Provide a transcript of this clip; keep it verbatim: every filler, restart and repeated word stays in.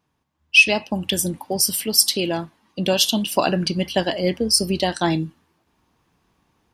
Schwerpunkte sind große Flusstäler, in Deutschland vor allem die mittlere Elbe sowie der Rhein.